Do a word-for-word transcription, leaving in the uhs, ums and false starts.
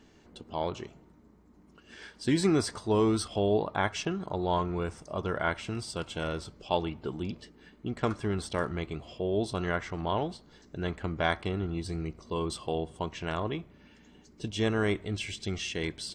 topology. So using this close hole action along with other actions such as poly delete, you can come through and start making holes on your actual models and then come back in and using the close hole functionality to generate interesting shapes